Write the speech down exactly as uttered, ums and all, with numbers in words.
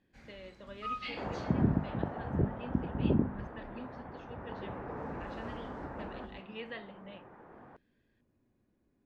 تغيري الشيب بتاعك مثلا سنتين في البيت، بس تاخديهم ست شهور في الجيم عشان ال- الأجهزة اللي هناك.